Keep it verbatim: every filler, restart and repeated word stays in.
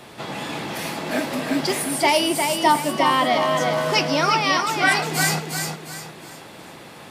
Just say stuff about it. Quick, you only have twenty